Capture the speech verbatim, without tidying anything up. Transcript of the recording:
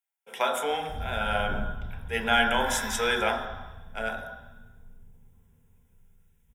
platform. Um, they're no nonsense either. Uh,